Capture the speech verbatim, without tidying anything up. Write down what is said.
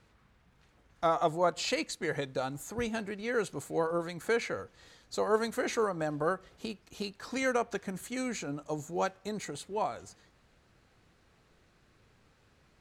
uh, of what Shakespeare had done three hundred years before Irving Fisher. So Irving Fisher, remember, he, he cleared up the confusion of what interest was.